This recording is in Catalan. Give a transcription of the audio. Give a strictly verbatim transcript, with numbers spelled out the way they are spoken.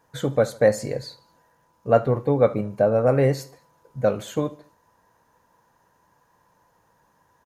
Subespècies: la tortuga pintada de l'est, del sud.